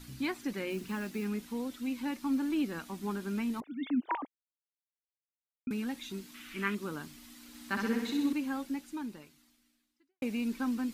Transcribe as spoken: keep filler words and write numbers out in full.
Yesterday in Caribbean Report, we heard from the leader of one of the main opposition parties election in Anguilla. That election will be held next Monday. Today, the incumbent